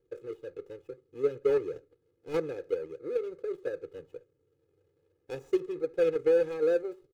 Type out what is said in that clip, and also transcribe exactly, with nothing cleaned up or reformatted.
definition of potential. You ain't there yet. I'm not there yet. We ain't even close to that potential. I see people playing at very high levels.